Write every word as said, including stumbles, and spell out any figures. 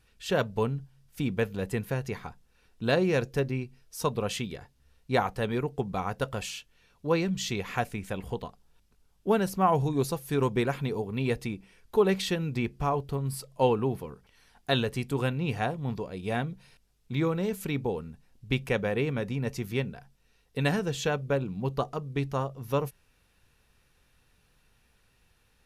شاب في بذلة فاتحة لا يرتدي صدر شية، يعتمر قبعة قش ويمشي حثيث الخطى. ونسمعه يصفر بلحن أغنية كوليكشن دي باوتونز أول أوفر التي تغنيها منذ أيام ليوني فريبون بكباريه مدينة فيينا. إن هذا الشاب المتأبط ظرف